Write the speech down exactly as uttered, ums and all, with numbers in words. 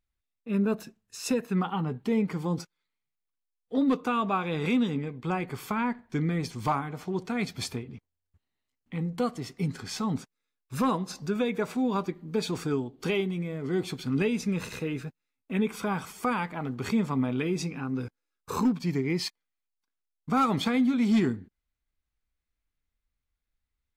En dat zette me aan het denken, want onbetaalbare herinneringen blijken vaak de meest waardevolle tijdsbesteding. En dat is interessant, want de week daarvoor had ik best wel veel trainingen, workshops en lezingen gegeven. En ik vraag vaak aan het begin van mijn lezing aan de groep die er is: waarom zijn jullie hier?